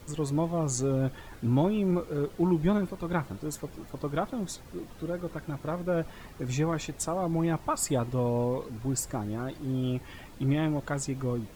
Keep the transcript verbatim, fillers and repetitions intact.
rozmowa z moim ulubionym fotografem. To jest fotografem, z którego tak naprawdę wzięła się cała moja pasja do błyskania i, i miałem okazję go